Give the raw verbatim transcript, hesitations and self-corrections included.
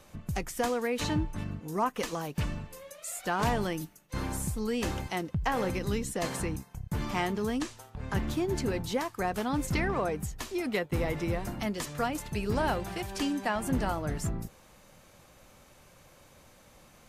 Acceleration, rocket-like. Styling, sleek and elegantly sexy. Handling, akin to a jackrabbit on steroids. You get the idea, and is priced below fifteen thousand dollars.